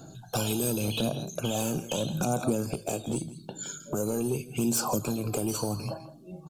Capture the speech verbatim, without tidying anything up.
Tyler later ran an art gallery at the Beverly Hills Hotel in California.